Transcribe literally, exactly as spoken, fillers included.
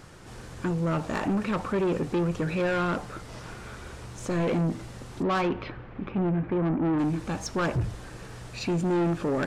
I love that. And look how pretty it would be with your hair up. So, and light, you can't even feel them in. That's what she's known for.